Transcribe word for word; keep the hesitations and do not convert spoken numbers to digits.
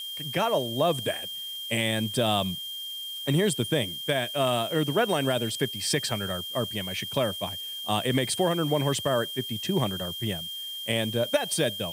Gotta love that. And um, and here's the thing that uh, or the red line rather is fifty-six hundred R P M. I should clarify. Uh, it makes four hundred one horsepower at fifty-two hundred R P M. And uh, that said, though,